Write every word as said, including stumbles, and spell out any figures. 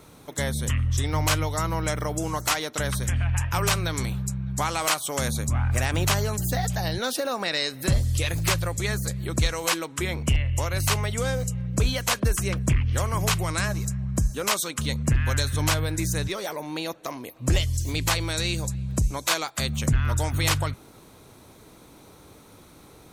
Que ese, si no me lo gano, le robo uno a calle trece. Hablan de mí, palabrazo ese. Grammy pa' John Z, él no se lo merece. ¿Quieres que tropiece? Yo quiero verlos bien. Por eso me llueve, billetes de cien. Yo no juzgo a nadie, yo no soy quien. Por eso me bendice Dios y a los míos también. Blitz. Mi país me dijo, no te la eches. No confía en cualquier